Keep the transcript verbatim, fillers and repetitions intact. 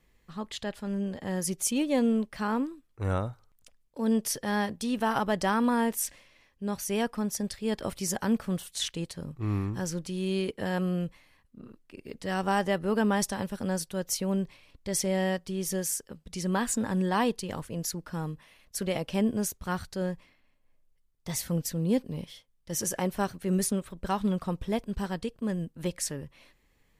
Hauptstadt von äh, Sizilien kam. Ja. Und äh, die war aber damals noch sehr konzentriert auf diese Ankunftsstädte. Mhm. Also die, ähm, da war der Bürgermeister einfach in der Situation, dass er dieses, diese Massen an Leid, die auf ihn zukam, zu der Erkenntnis brachte, das funktioniert nicht. Das ist einfach, wir müssen, brauchen einen kompletten Paradigmenwechsel.